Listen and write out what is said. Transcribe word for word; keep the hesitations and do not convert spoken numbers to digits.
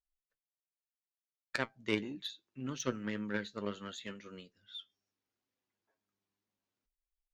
Cap d'ells no són membres de les Nacions Unides.